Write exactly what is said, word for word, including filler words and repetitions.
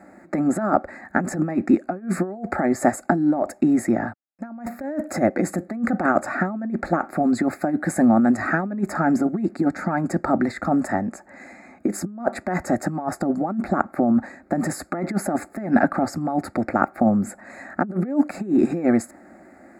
things up and to make the overall process a lot easier. Now, my third tip is to think about how many platforms you're focusing on and how many times a week you're trying to publish content. It's much better to master one platform than to spread yourself thin across multiple platforms. And the real key here is